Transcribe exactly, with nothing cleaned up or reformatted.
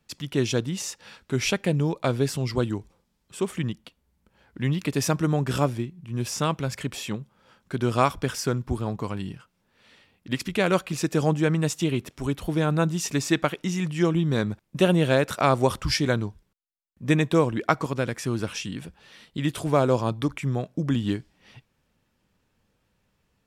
expliquait jadis que chaque anneau avait son joyau, sauf l'unique. L'unique était simplement gravé d'une simple inscription que de rares personnes pourraient encore lire. Il expliqua alors qu'il s'était rendu à Minas Tirith pour y trouver un indice laissé par Isildur lui-même, dernier être à avoir touché l'anneau. Denethor lui accorda l'accès aux archives. Il y trouva alors un document oublié